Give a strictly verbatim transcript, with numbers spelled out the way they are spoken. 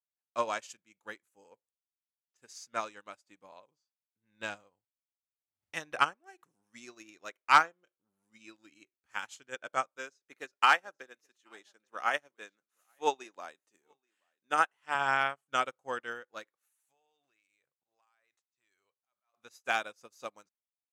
oh, I should be grateful to smell your musty balls. No. And I'm like really, like I'm really passionate about this because I have been in situations where I have been fully lied to. Not half, not a quarter, like fully lied to about the status of someone's